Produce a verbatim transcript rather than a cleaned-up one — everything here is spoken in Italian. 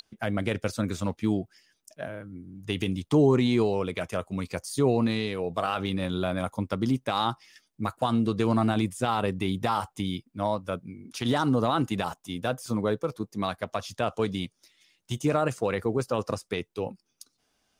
hai magari persone che sono più eh, dei venditori o legati alla comunicazione o bravi nel, nella contabilità, ma quando devono analizzare dei dati, no, da, ce li hanno davanti i dati, i dati sono uguali per tutti, ma la capacità poi di, di tirare fuori, ecco questo è l'altro aspetto.